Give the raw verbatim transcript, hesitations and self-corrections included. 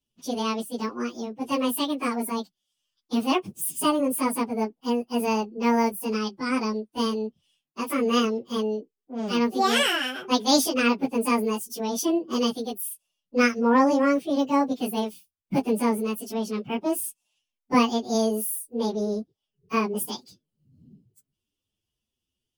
They obviously don't want you. But then my second thought was like, if they're setting themselves up as a, as a no loads denied bottom, then that's on them. And mm. I don't think yeah. like they should not have put themselves in that situation. And I think it's not morally wrong for you to go because they've put themselves in that situation on purpose. But it is maybe a mistake.